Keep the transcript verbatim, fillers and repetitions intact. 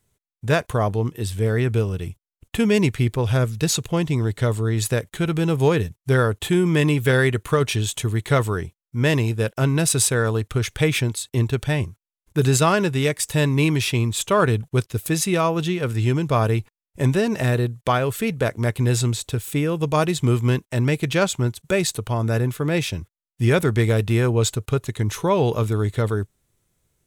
That problem is variability. Too many people have disappointing recoveries that could have been avoided. There are too many varied approaches to recovery, many that unnecessarily push patients into pain. The design of the X ten knee machine started with the physiology of the human body and then added biofeedback mechanisms to feel the body's movement and make adjustments based upon that information. The other big idea was to put the control of the recovery